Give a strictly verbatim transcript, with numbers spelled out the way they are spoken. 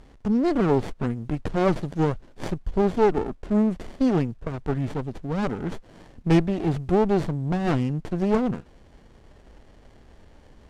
a mineral spring because of the supposed or proved healing properties of its waters may be as good as a mine to the owner.